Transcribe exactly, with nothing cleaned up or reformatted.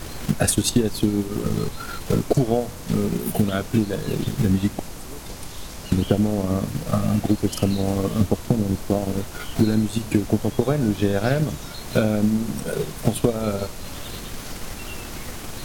associé à ce euh, courant euh, qu'on a appelé la, la musique, qui est notamment un, un groupe extrêmement important dans l'histoire de la musique contemporaine, le G R M. Euh, François